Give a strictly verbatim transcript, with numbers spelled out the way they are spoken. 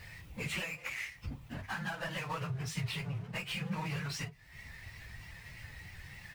It's like another level of lucid dreaming, like you know you're lucid.